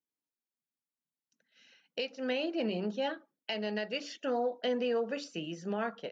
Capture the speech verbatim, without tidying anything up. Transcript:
It's made in India and an additional in the overseas market.